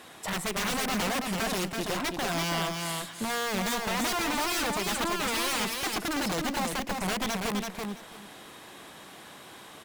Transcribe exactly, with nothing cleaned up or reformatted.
자세가 하나가 너무 길어져 있기도 하고요. 네, 오늘 공부를 제가 선물로 스포츠 크림을 네 개 다 세트 보내드릴 테니까